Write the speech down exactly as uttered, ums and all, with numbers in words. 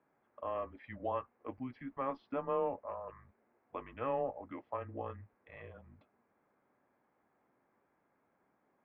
Um, if you want a Bluetooth mouse demo, um, let me know. I'll go find one, and